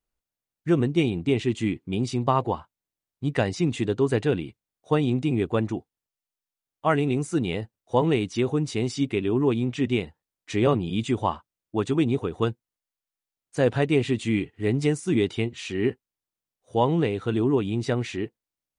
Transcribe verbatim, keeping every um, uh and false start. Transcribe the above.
热门电影、电视剧、明星八卦，你感兴趣的都在这里，欢迎订阅关注。二零零四年，黄磊结婚前夕给刘若英致电，只要你一句话，我就为你悔婚。在拍电视剧《人间四月天》时，黄磊和刘若英相识，